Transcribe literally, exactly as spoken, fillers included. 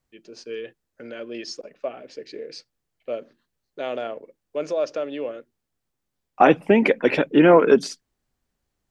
to see in at least like five, six years. But I don't know. When's the last time you went? I think, you know, it's